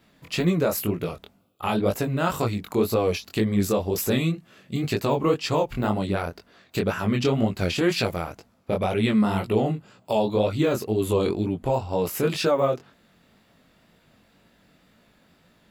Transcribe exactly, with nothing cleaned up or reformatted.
چنین دستور داد: البته نخواهید گذاشت که میرزا حسین این کتاب را چاپ نماید که به همه جا منتشر شود و برای مردم آگاهی از اوضاع اروپا حاصل شود